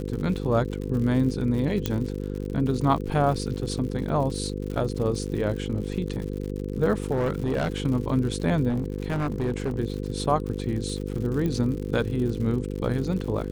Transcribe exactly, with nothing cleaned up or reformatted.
active intellect remains in the agent and does not pass into something else as does the action of heating. Therefore, the action of understanding cannot be attributed to Socrates for the reason that he is moved by his intellect.